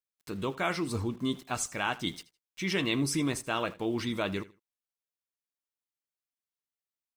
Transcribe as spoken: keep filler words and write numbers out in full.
dokážu zhutniť a skrátiť, čiže nemusíme stále používať